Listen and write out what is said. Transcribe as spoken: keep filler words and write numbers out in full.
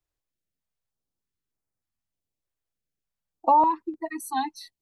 Oh, que interessante.